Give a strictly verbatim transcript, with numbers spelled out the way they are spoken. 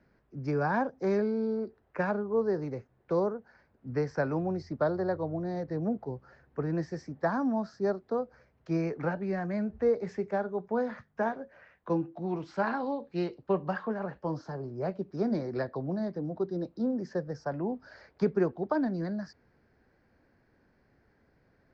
llevar el cargo de director de salud municipal de la comuna de Temuco, porque necesitamos, ¿cierto?, que rápidamente ese cargo pueda estar concursado, que por bajo la responsabilidad que tiene. La comuna de Temuco tiene índices de salud que preocupan a nivel nacional.